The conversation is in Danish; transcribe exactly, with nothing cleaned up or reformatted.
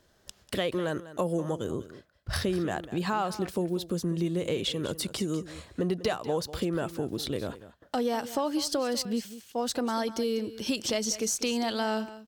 Grækenland og Romerriget. Primært. Vi har også lidt fokus på sådan lille Asien og Tyrkiet, men det er der, vores primære fokus ligger. Og ja, forhistorisk, vi forsker meget i det helt klassiske stenalder,